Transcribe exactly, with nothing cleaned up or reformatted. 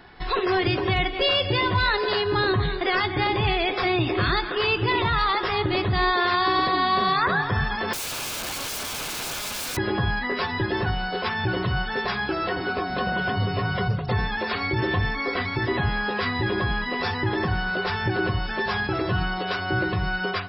मोरी चढ़ती जवानी माँ राजा रे तई आके गड़ा देबे का।